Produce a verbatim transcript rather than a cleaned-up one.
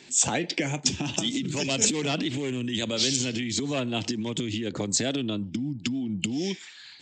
Zeit gehabt haben. Die Information hatte ich wohl noch nicht, aber wenn es natürlich so war, nach dem Motto hier Konzert und dann du, du und du,